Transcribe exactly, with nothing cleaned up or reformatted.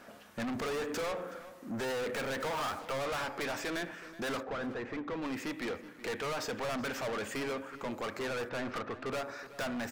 en un proyecto de, que recoja todas las aspiraciones de los cuarenta y cinco municipios, que todas se puedan ver favorecidos con cualquiera de estas infraestructuras tan necesarias.